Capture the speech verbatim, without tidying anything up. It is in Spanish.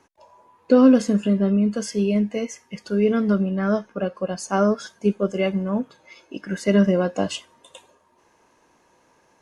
Todos los enfrentamientos siguientes estuvieron dominados por acorazados tipo dreadnought y cruceros de batalla.